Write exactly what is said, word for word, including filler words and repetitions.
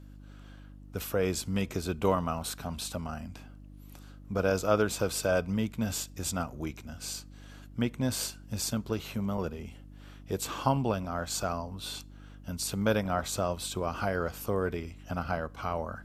The phrase meek as a dormouse comes to mind. But as others have said, meekness is not weakness. Meekness is simply humility. It's humbling ourselves and submitting ourselves to a higher authority and a higher power.